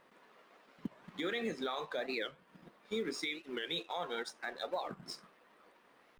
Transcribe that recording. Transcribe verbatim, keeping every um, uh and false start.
During his long career, he received many honors and awards.